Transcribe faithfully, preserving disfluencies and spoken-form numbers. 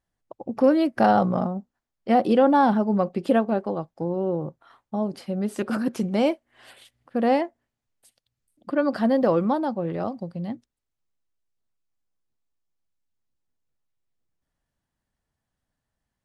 어, 그러니까 막, 야, 일어나 하고 막 비키라고 할 것 같고, 어우, 재밌을 것 같은데? 그래? 그러면 가는데 얼마나 걸려, 거기는?